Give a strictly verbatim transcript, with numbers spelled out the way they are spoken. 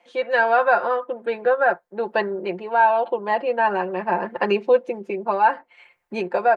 คิดนะว่าแบบเออคุณปิงก็แบบดูเป็นอย่างที่ว่าว่าคุณแม่ที่น่ารักนะคะอันนี้พูดจริงๆเพราะว่าหญิงก็แบบ